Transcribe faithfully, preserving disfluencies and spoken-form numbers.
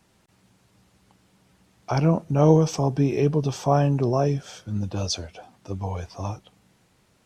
"I don't know if I'll be able to find life in the desert," the boy thought.